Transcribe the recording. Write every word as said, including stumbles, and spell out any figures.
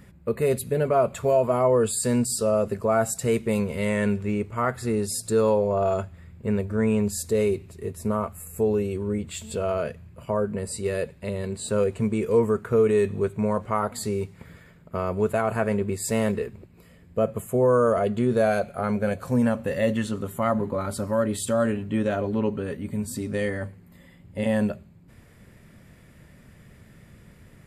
Okay, it's been about twelve hours since uh, the glass taping, and the epoxy is still uh, in the green state. It's not fully reached uh, hardness yet, and so it can be overcoated with more epoxy uh, without having to be sanded. But before I do that, I'm going to clean up the edges of the fiberglass. I've already started to do that a little bit, you can see there. And